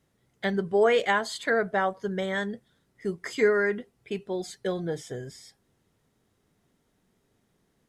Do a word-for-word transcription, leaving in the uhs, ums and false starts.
And the boy asked her about the man who cured people's illnesses.